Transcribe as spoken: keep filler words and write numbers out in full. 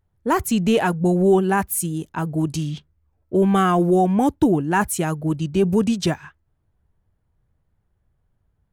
Láti dé Agbowo láti Agodi, o máa wọ mọ́tò láti Agodi dé Bódìjà.